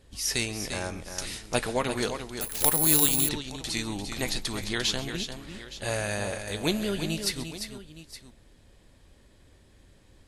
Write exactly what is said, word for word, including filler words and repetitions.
saying um, like a water wheel. Like water wheel, you need to, to connect it to a gear assembly. Uh, a windmill, you need to